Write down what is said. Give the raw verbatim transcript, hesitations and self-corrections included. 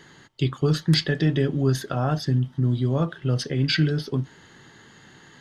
Die größten Städte der U S A sind New York, Los Angeles und